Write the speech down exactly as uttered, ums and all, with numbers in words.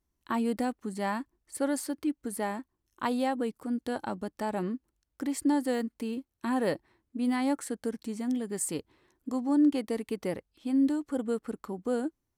आयुधा फुजा, सरस्वती फुजा, आय्या वैकुन्ठ अबतारम, कृष्ण जयन्ती आरो बिनायक चतुर्थीजों लोगोसे गुबुन गेदेर गेदेर हिन्दु फोरबोफोरखौबो